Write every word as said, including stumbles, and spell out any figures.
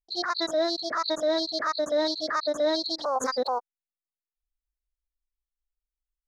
しがつじゅういちがつじゅういちがつじゅういちがつじゅういち号マスト。